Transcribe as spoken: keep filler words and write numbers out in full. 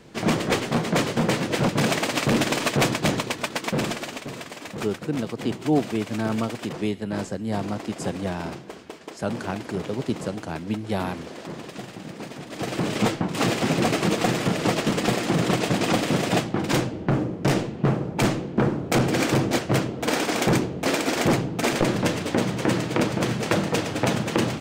เกิดขึ้นแล้วก็ติดรูปเวทนามาก็ติดเวทนาสัญญามาติดสัญญาสังขารเกิดแล้วก็ติดสังขารวิญญาณ